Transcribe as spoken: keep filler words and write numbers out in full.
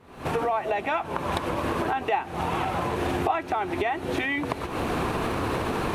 The right leg up and down. Five times again. Two,